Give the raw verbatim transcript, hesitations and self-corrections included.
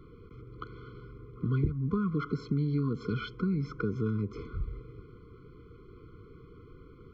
Моя бабушка смеется, что и сказать.